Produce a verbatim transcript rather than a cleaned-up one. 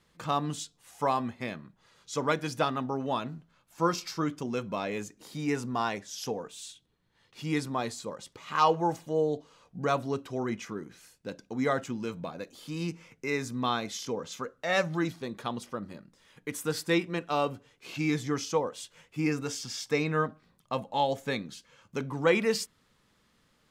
comes from him. So write this down. Number one, first truth to live by is he is my source. He is my source. Powerful, revelatory truth that we are to live by, that he is my source. For everything comes from him. It's the statement of he is your source. He is the sustainer of all things. The greatest